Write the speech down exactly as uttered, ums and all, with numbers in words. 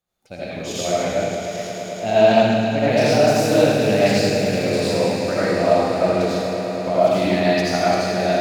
Clinical striker. Um, okay, so that's the, the next thing that was all pretty well covered quite a few names out.